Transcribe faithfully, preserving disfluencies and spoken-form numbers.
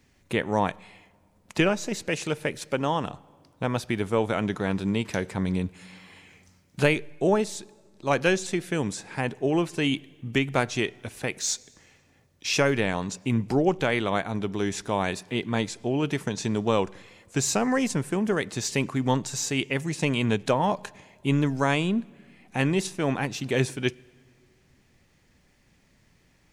get right. Did I say Special Effects Banana? That must be the Velvet Underground and Nico coming in. They always, like those two films, had all of the big budget effects showdowns in broad daylight under blue skies. It makes all the difference in the world. For some reason, film directors think we want to see everything in the dark, in the rain, and this film actually goes for the